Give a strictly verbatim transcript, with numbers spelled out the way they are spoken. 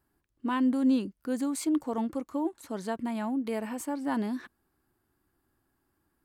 मान्डूनि गोजौसिन खरंफोरखौ सरजाबनायाव देरहासार जानो